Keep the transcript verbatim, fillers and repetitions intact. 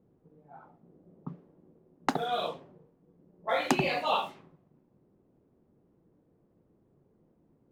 Yeah. So, right here, look.